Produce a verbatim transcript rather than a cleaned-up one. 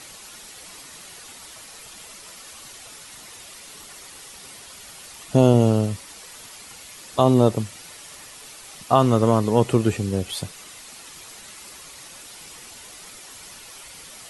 He, anladım. Anladım anladım. Oturdu şimdi hepsi.